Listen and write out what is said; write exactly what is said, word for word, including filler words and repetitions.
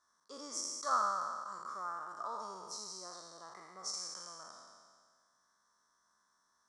It is done, I cried, with all the enthusiasm that I could muster at the moment.